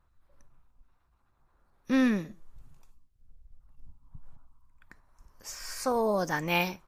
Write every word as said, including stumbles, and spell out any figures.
うん。そうだね。